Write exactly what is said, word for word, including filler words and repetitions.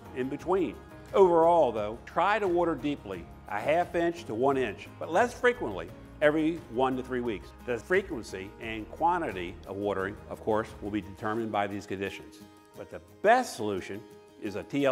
in between. Overall though, try to water deeply, a half inch to one inch, but less frequently, every one to three weeks. The frequency and quantity of watering, of course, will be determined by these conditions. But the best solution is a T L